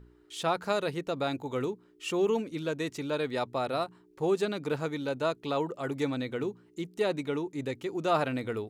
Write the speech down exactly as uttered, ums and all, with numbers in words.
ಶಾಖಾರಹಿತ ಬ್ಯಾಂಕುಗಳು, ಶೋರೂಂ ಇಲ್ಲದೆ ಚಿಲ್ಲರೆ ವ್ಯಾಪಾರ, ಭೋಜನ ಗೃಹವಿಲ್ಲದ ಕ್ಲೌಡ್ ಅಡುಗೆಮನೆಗಳು ಇತ್ಯಾದಿಗಳು ಇದಕ್ಕೆ ಉದಾಹರಣೆಗಳು.